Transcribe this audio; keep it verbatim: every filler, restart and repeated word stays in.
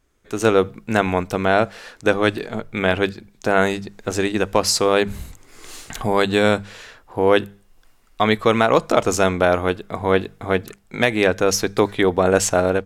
Az előbb nem mondtam el, de hogy, mert hogy talán így azért így ide passzol, hogy, hogy amikor már ott tart az ember, hogy, hogy, hogy megélte azt, hogy Tokióban leszáll a